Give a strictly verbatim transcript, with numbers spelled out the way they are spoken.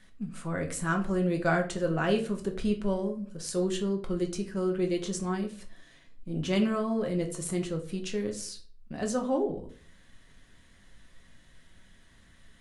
For example, in regard to the life of the people, the social, political, religious life, in general, in its essential features, as a whole.